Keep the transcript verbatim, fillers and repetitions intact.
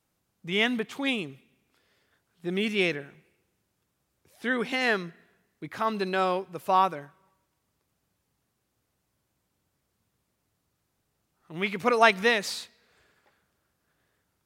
the in-between, the mediator. Through him, we come to know the Father. And we can put it like this.